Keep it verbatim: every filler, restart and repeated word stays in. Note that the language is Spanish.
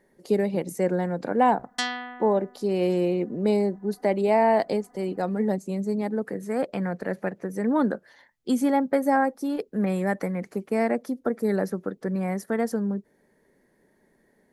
quiero ejercerla en otro lado, porque me gustaría, este, digámoslo así, enseñar lo que sé en otras partes del mundo. Y si la empezaba aquí, me iba a tener que quedar aquí porque las oportunidades fuera son muy